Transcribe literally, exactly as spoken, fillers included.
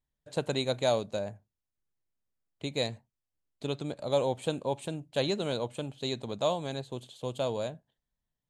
अच्छा तरीका क्या होता है। ठीक है। चलो तुम्हें अगर ऑप्शन ऑप्शन चाहिए, तुम्हें ऑप्शन चाहिए तो बताओ, मैंने सोच सोचा हुआ है।